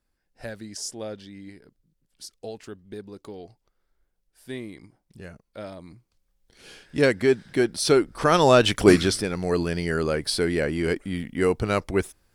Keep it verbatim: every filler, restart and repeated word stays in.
heavy, sludgy, ultra biblical theme. Yeah. Um, yeah, good, good. So chronologically, just in a more linear, like, so yeah, you, you, you open up with